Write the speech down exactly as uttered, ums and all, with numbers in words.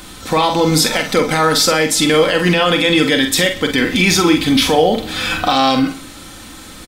Problems, ectoparasites, you know, every now and again you'll get a tick, but they're easily controlled. Um,